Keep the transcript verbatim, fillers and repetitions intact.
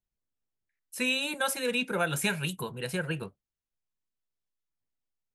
Sí, no, sí deberíais probarlo. Sí es rico, mira, sí es rico.